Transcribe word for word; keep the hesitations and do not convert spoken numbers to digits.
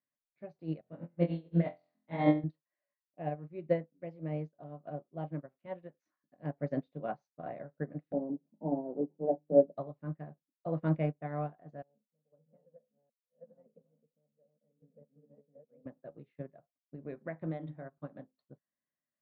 trustee appointment committee met and uh, reviewed the resumes of a large number of candidates uh, presented to us by our recruitment firm. Uh, we selected Olafunke, Olafunke Barrow as a agreement that we should we would recommend her appointment to the